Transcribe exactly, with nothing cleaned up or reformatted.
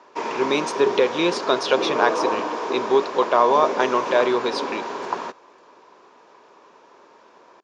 remains the deadliest construction accident in both Ottawa and Ontario history.